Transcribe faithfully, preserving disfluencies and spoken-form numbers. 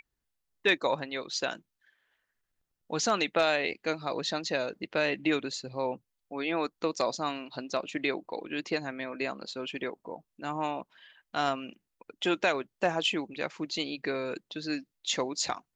对狗很友善。我上礼拜刚好，我想起来礼拜六的时候，我因为我都早上很早去遛狗，就是天还没有亮的时候去遛狗，然后嗯，就带我带他去我们家附近一个就是球场，